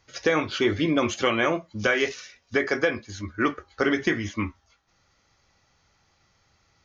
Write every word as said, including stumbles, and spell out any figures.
w tę czy w inną stronę daje dekadentyzm lub prymitywizm.